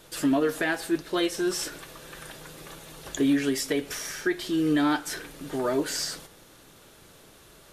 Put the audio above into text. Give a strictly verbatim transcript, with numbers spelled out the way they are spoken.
From other fast food places, they usually stay pretty not gross.